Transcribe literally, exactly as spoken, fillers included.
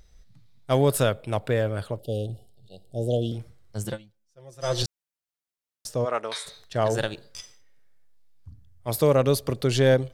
Na úvod se napijeme, chlapi. Na zdraví. Na zdraví. Jsem moc rád, že z toho radost. Čau. Na zdraví. Mám z toho radost, protože